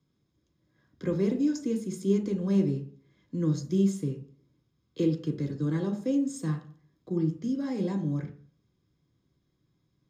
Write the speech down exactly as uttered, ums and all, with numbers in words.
Proverbios diecisiete nueve nos dice: el que perdona la ofensa cultiva el amor.